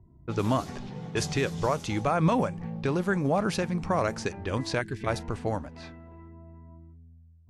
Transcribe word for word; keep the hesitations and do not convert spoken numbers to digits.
of the month. This tip brought to you by Moen, delivering water-saving products that don't sacrifice performance.